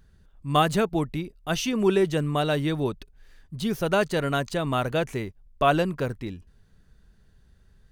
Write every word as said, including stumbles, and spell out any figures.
माझ्या पोटी अशी मुले जन्माला येवोत, जी सदाचरणाच्या मार्गाचे पालन करतील.